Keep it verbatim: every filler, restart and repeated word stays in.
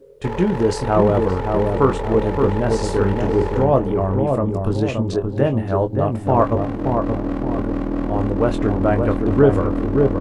To do this, however, it first would have been necessary to withdraw the army from the positions it then held not far up on the western bank of the river.